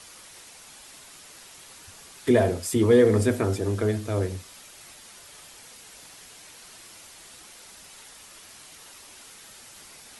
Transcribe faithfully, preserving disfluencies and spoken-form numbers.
Claro, sí, voy a conocer Francia, nunca había estado ahí.